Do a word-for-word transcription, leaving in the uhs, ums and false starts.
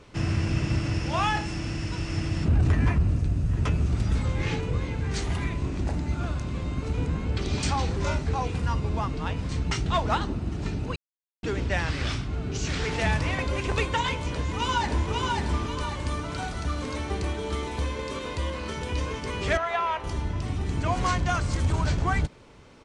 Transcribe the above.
Hold up! What are you doing down here? You shouldn't be down here. It could be dangerous. Right, right, right. Carry on. Don't mind us. You're doing a great